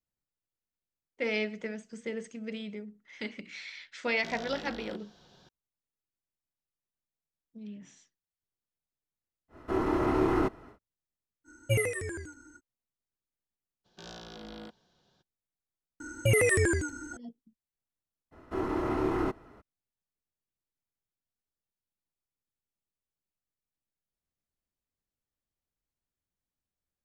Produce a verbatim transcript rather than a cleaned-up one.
Teve, teve as pulseiras que brilham. Foi a Camila Cabello. Isso.